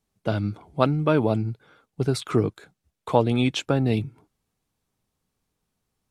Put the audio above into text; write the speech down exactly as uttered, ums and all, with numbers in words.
them one by one with his crook, calling each by name.